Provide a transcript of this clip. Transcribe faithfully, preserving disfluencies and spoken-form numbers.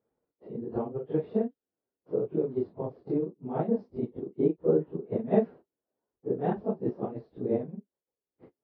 in the downward direction. So Q M G is positive minus T two equal to M F. The mass of this one is two M.